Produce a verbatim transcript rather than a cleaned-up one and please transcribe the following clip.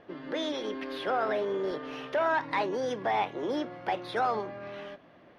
были пчелами, то они бы ни почем